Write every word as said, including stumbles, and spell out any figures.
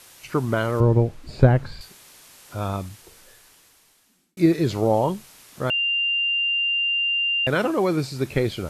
extramarital sex um, is wrong, right? And I don't know whether this is the case or not.